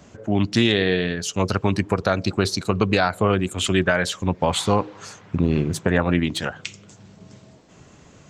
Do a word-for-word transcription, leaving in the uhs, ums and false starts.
punti, e sono tre punti importanti questi col Dobbiaco, di consolidare il secondo posto, quindi speriamo di vincere.